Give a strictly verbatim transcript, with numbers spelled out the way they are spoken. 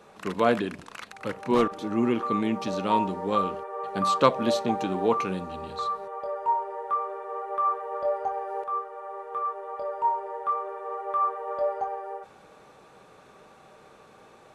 provided by poor rural communities around the world and stop listening to the water engineers.